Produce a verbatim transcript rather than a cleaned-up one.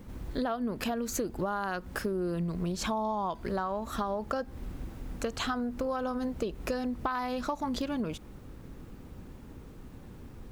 แล้วหนูแค่รู้สึกว่าคือหนูไม่ชอบแล้วเขาก็จะทำตัวโรแมนติกเกินไปเขาคงคิดว่าหนู